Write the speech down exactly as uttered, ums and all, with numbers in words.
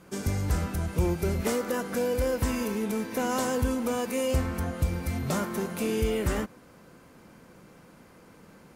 ඔබ එදා කළ වීලු තාලු මගේ මතකේ